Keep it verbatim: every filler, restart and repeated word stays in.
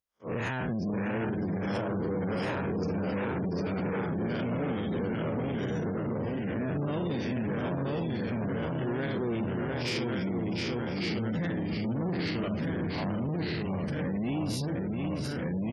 These, these,